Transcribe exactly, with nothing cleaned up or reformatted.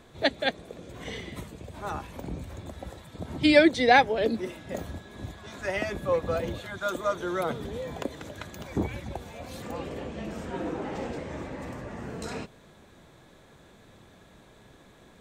Huh. He owed you that one. Yeah. He's a handful, but he sure does love to run.